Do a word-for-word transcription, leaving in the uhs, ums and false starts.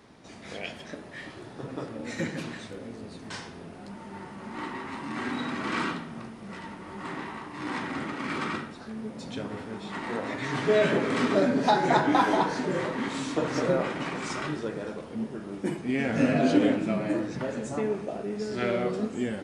Right. It's a jellyfish. Sounds like out of a horror movie. Yeah. Yeah. So, yeah.